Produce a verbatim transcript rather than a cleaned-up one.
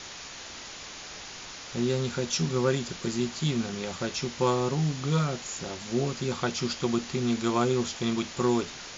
Я не хочу говорить о позитивном, я хочу поругаться. Вот я хочу, чтобы ты мне говорил что-нибудь против.